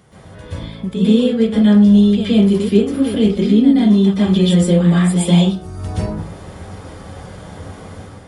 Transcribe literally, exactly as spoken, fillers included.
dia hoentina amin'ny fiainvetivety Profetelinina ny tangera izay omazy izay.